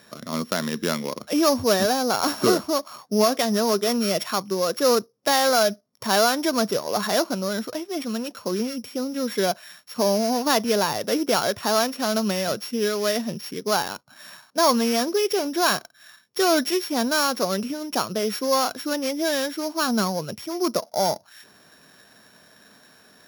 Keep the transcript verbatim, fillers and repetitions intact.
然后就再也没变过了。又回来了。对，我感觉我跟你也差不多，就待了台湾这么久了，还有很多人说，哎，为什么你口音一听就是从外地来的，一点台湾腔都没有？其实我也很奇怪啊。那我们言归正传，就是之前呢总是听长辈说说年轻人说话呢我们听不懂，